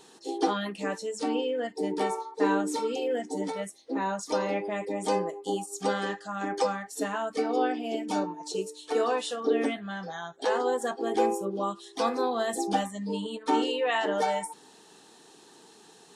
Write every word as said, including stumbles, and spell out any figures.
On couches we lifted this house, we lifted this house. Firecrackers in the east, my car parked south. Your hands on my cheeks, your shoulder in my mouth. I was up against the wall on the west mezzanine. We rattled this